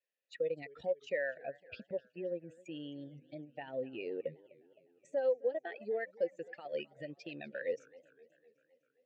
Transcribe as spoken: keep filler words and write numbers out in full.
creating a culture of people feeling seen and valued. So what about your closest colleagues and team members?